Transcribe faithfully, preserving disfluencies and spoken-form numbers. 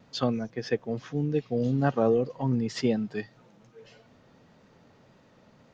Persona que se confunde con un narrador omnisciente.